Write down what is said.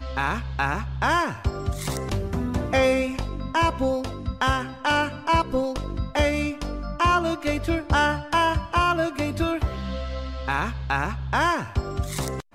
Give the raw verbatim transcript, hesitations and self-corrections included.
A, A, A. A, apple, A, A, apple. A, alligator, A, A, alligator. A, A, A.